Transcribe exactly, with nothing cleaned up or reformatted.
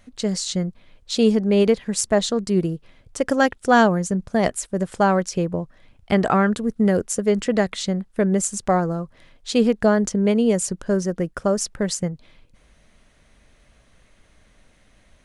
suggestion, she had made it her special duty to collect flowers and plants for the flower table, and armed with notes of introduction from Missus Barlow, she had gone to many a supposedly close person